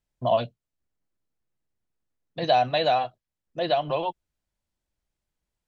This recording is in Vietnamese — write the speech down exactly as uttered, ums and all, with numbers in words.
Nội, nãy giờ nãy giờ nãy giờ ông đố